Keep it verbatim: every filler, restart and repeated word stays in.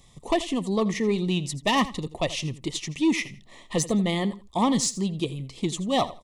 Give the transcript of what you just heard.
The question of luxury leads back to the question of distribution. Has the man honestly gained his will?